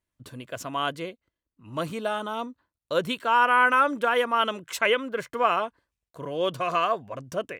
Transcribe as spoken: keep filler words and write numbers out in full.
आधुनिकसमाजे महिलानाम् अधिकाराणां जायमानं क्षयं दृष्ट्वा क्रोधः वर्धते।